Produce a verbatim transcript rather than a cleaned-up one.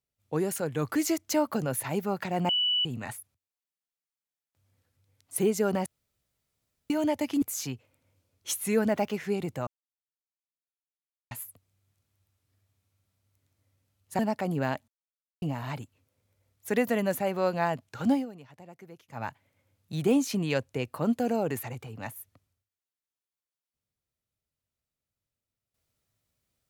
およそろくじゅっちょうこの細胞から成り立っています。正常な必要な時にし、必要なだけ増えるとその中にはがあり、それぞれの細胞がどのように働くべきかは遺伝子によってコントロールされています。